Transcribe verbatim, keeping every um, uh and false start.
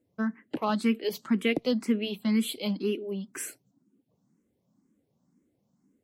project is projected to be finished in eight weeks.